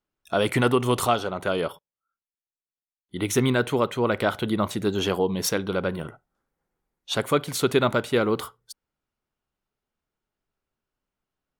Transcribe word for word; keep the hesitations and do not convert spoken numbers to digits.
avec une ado de votre âge à l'intérieur. Il examina tour à tour la carte d'identité de Jérôme et celle de la bagnole. Chaque fois qu'il sautait d'un papier à l'autre,